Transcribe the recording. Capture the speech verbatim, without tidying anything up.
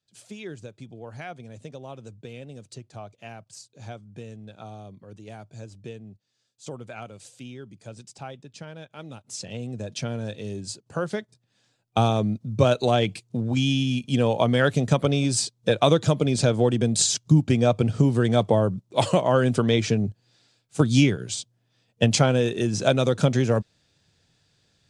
fears that people were having. And I think a lot of the banning of TikTok apps have been, um, or the app has been sort of out of fear because it's tied to China. I'm not saying that China is perfect, um, but like we, you know, American companies and other companies have already been scooping up and hoovering up our, our information for years. And China is, and other countries are